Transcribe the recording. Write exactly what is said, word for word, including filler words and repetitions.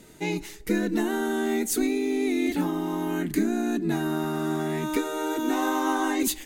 Good night, sweetheart. Good night. Good night.